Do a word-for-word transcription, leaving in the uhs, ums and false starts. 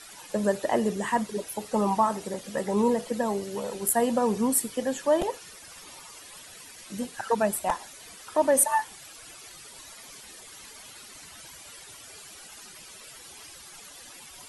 تفضل تقلب لحد ما تفك من بعض كده، تبقى جميله كده وسايبه وجوسي كده شويه. دي ربع ساعه ربع ساعه.